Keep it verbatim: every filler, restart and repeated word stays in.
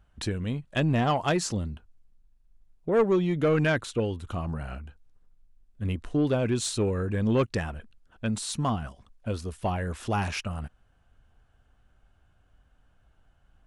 to me, and now Iceland. Where will you go next, old comrade?" And he pulled out his sword and looked at it, and smiled as the fire flashed on it.